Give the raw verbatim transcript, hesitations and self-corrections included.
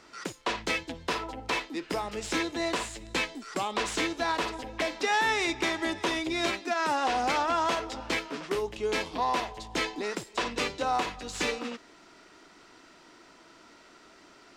They promise you this, promise you that, and take everything you've got. And broke your heart, left in the dark to sing.